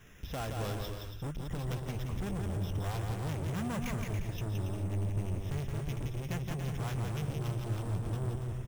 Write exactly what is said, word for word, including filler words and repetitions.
side was, we're just going to let these criminals drive away. And I'm not sure if this is really anything safe, because you got somebody driving away, you know,